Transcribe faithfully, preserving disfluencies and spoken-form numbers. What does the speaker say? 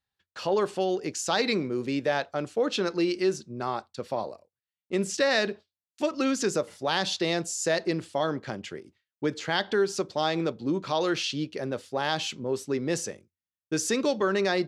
colorful, exciting movie that unfortunately is not to follow. Instead, Footloose is a flash dance set in farm country, with tractors supplying the blue-collar chic and the Flash mostly missing. The single burning idea